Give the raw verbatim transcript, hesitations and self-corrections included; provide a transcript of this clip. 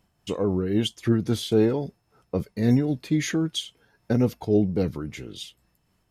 are raised through the sale of annual T-shirts and of cold beverages.